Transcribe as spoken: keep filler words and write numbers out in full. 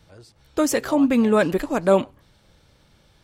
Tôi sẽ không bình luận về các hoạt động.